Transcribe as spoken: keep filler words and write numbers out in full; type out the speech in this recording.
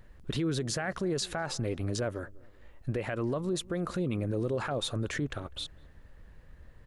But he was exactly as fascinating as ever, and they had a lovely spring cleaning in the little house on the treetops.